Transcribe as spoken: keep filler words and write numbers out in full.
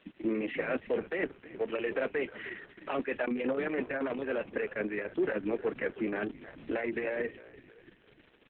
iniciadas por P, por la letra P, aunque también obviamente hablamos de las precandidaturas, ¿no? Porque al final la idea es